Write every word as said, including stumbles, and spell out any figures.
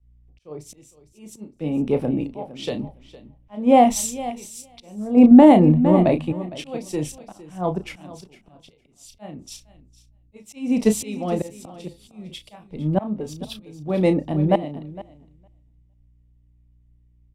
choices isn't being given the option. And yes, it's generally men who are making the choices about how the transport budget is spent. It's easy to see why there's such a huge gap in numbers between women and men.